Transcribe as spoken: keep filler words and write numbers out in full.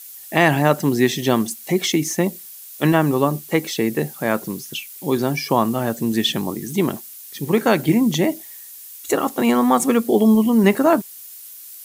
Eğer hayatımız yaşayacağımız tek şey ise önemli olan tek şey de hayatımızdır. O yüzden şu anda hayatımızı yaşamalıyız, değil mi? Şimdi buraya kadar gelince bir taraftan inanılmaz böyle bir olumluluğun ne kadar